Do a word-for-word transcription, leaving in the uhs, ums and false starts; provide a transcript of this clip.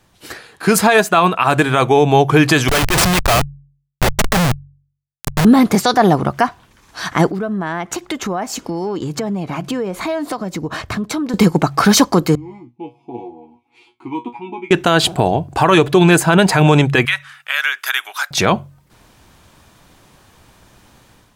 그 사이에서 나온 아들이라고 뭐 글재주가 있겠습니까? 엄마한테 써달라고 그럴까? 아, 우리 엄마 책도 좋아하시고 예전에 라디오에 사연 써가지고 당첨도 되고 막 그러셨거든. 그것도 방법이겠다 싶어 바로 옆 동네 사는 장모님 댁에 애를 데리고 갔죠.